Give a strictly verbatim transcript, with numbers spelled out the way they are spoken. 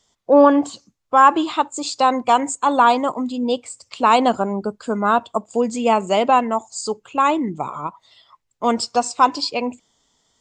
Und Barbie hat sich dann ganz alleine um die nächstkleineren gekümmert, obwohl sie ja selber noch so klein war. Und das fand ich irgendwie